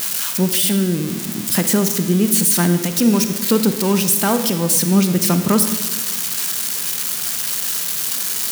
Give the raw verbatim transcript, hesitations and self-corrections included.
В общем, хотелось поделиться с вами таким. Может быть, кто-то тоже сталкивался, может быть, вам просто